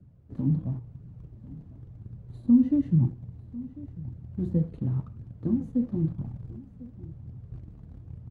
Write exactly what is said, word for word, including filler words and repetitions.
d'endroits. Son jugement. Vous êtes là, dans cet endroit.